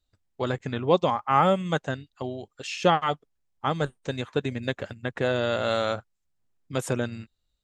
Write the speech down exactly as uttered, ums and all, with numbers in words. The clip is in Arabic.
ولكن الوضع عامة أو الشعب عامة يقتدي منك أنك مثلا